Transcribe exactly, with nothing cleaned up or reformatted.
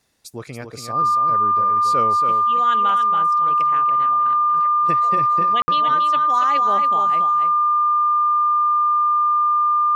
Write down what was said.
just looking, just at, looking the at the sun every day. Every day. So, so if Elon Musk wants to make it happen, it'll happen. When he when wants he to fly, fly, we'll fly. We'll fly.